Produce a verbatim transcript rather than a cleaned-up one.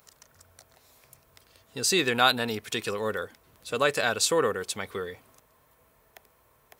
You'll see they're not in any particular order, so I'd like to add a sort order to my query.